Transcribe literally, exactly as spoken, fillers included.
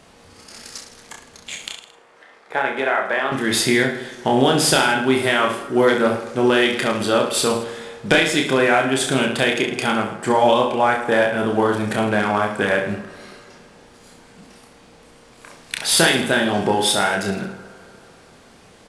kind of get our boundaries here. On one side we have where the, the leg comes up, so basically I'm just going to take it and kind of draw up like that, in other words, and come down like that. And same thing on both sides, isn't it?